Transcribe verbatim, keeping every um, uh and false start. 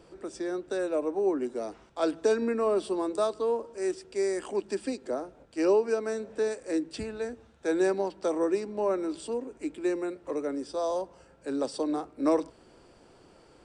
El presidente de la República, al término de su mandato, es que justifica que obviamente en Chile tenemos terrorismo en el sur y crimen organizado en la zona norte.